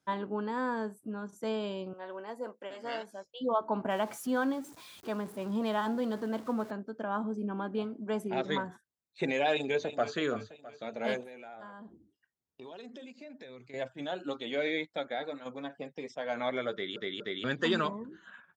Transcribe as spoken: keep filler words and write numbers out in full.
algunas, no sé, en algunas Ujú. empresas así, o a comprar acciones que me estén generando y no tener como tanto trabajo, sino más bien Ah, recibir sí, más. generar ingresos pasivos a través de la Exacto. igual inteligente, porque al final lo que yo he visto acá con alguna gente que se ha ganado la lotería, obviamente yo no, Ajá.